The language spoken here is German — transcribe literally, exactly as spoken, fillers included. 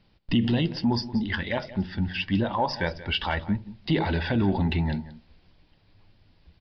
Die Blades mussten ihre ersten fünf Spiele auswärts bestreiten, die alle verloren gingen.